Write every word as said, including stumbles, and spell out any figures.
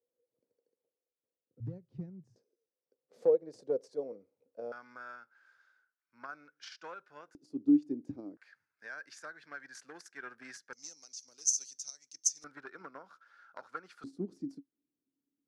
Wer kennt folgende Situation? Ähm, äh, man stolpert so durch den Tag. Ja, ich sage euch mal, wie das losgeht oder wie es bei mir manchmal ist. Solche Tage gibt es hin und wieder immer noch, auch wenn ich versuche, sie zu